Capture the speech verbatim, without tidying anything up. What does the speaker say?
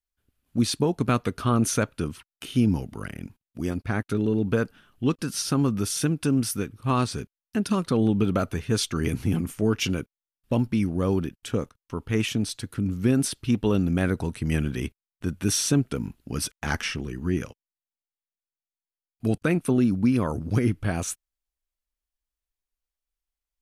We spoke about the concept of chemobrain. We unpacked it a little bit, looked at some of the symptoms that cause it, and talked a little bit about the history and the unfortunate bumpy road it took for patients to convince people in the medical community that this symptom was actually real. Well, thankfully, we are way past